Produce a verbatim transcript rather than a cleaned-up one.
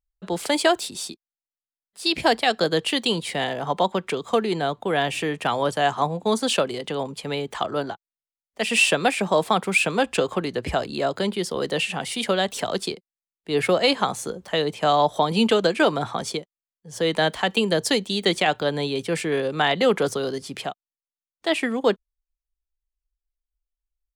部分销体系。机票价格的制定权，然后包括折扣率呢，固然是掌握在航空公司手里的，这个我们前面也讨论了。但是什么时候放出什么折扣率的票，也要根据所谓的市场需求来调节。比如说 A 航司，它有一条黄金周的热门航线，所以呢，它定的最低的价格呢，也就是卖六折左右的机票。但是如果